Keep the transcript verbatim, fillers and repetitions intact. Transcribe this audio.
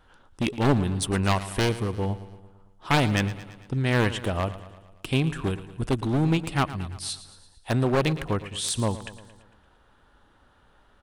The omens were not favorable. Hymen, the marriage god, came to it with a gloomy countenance, and the wedding torches smoked.